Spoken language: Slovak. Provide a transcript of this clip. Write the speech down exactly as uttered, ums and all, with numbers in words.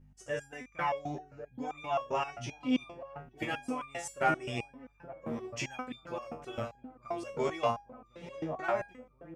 z es dé ká ú, Gorila, vláčiky, financovanie strany, či napríklad kauza Gorila. Práve